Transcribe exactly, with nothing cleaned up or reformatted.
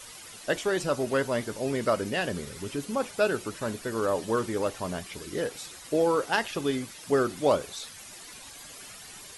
X-rays have a wavelength of only about a nanometer, which is much better for trying to figure out where the electron actually is. Or actually, where it was.